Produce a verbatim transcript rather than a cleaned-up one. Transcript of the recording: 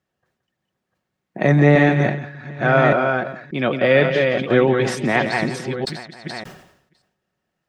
And then, uh, you know, Edge, there will be snaps and people